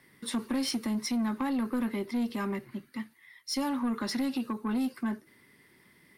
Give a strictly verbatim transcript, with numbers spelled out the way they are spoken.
kutsub president sinna palju kõrgeid riigiametnikke, sealhulgas Riigikogu liikmed